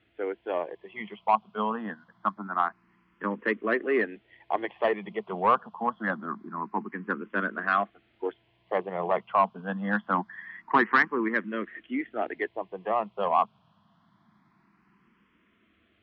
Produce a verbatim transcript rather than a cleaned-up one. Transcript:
So it's a, it's a huge responsibility, and it's something that I don't take lightly, and I'm excited to get to work. Of course, we have the you know Republicans have the Senate and the House, and of course President-elect Trump is in here. So quite frankly, we have no excuse not to get something done. So I'm